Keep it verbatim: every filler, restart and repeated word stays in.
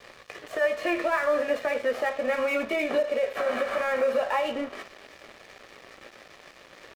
So two collaterals in the space of a second, then we do look at it from different angles. But Aiden